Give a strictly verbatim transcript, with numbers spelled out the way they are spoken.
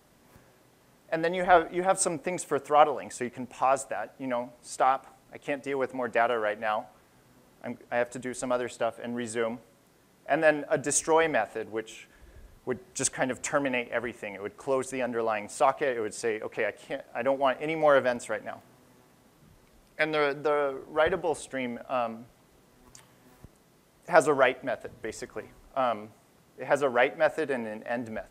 And then you have, you have some things for throttling, so you can pause that. You know, stop. I can't deal with more data right now. I'm, I have to do some other stuff, and resume. And then a destroy method, which would just kind of terminate everything. It would close the underlying socket. It would say, OK, I, can't, I don't want any more events right now. And the, the writable stream um, has a write method, basically. Um, it has a write method and an end method.